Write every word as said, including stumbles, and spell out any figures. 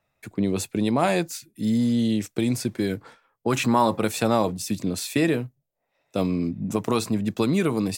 не воспринимает. И, в принципе, очень мало профессионалов действительно в сфере. Там вопрос не в дипломированности,